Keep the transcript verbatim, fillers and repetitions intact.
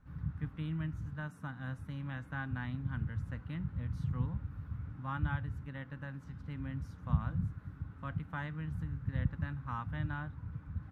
fifteen minutes is the uh, same as the nine hundred second. It's true. one hour is greater than sixty minutes. False. forty-five minutes is greater than half an hour.